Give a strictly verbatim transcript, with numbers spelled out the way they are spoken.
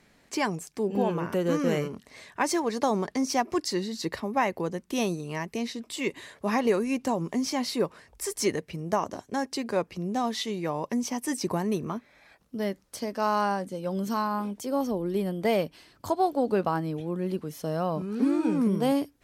这样子度过嘛、嗯、对对对、嗯、而且我知道我们恩西亚不只是只看外国的电影啊电视剧，我还留意到我们恩西亚是有自己的频道的，那这个频道是由恩西亚自己管理吗？ 네, 제가 이제 영상 찍어서 올리는데 커버곡을 많이 올리고 있어요. 음. 근데